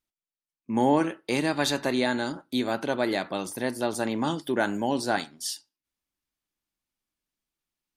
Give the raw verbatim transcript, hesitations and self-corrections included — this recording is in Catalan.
Moore era vegetariana i va treballar pels drets dels animals durant molts anys.